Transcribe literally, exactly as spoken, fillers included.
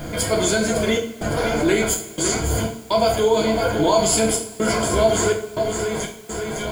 para duzentos e trinta leitos, nova torre, novos centros, novos leitos.